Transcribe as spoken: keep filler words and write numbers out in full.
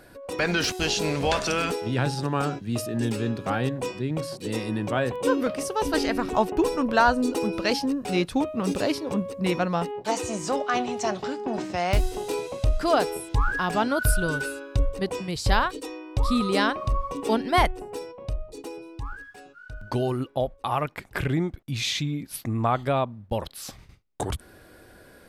Bände sprechen, Worte. Wie heißt es nochmal? Wie es in den Wind rein, Dings, nee, in den Wald. Ja, wirklich sowas, was ich einfach auf Tuten und Blasen und Brechen, nee, Tuten und Brechen und, nee, warte mal. Dass sie so ein hinter den Rücken fällt. Kurz, aber nutzlos. Mit Micha, Kilian und Matt. Gol ob ark krimp ishi snaga borz.